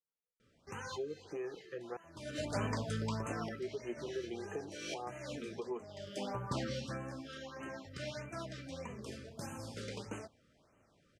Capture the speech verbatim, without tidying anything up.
Both here and right located within the Lincoln Park neighborhood.